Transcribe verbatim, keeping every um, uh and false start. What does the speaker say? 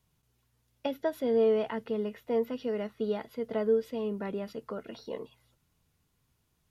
Esto se debe a que la extensa geografía se traduce en varias ecorregiones.